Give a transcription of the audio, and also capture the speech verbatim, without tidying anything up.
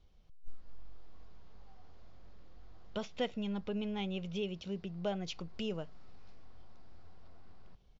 поставь мне напоминание в девять выпить баночку пива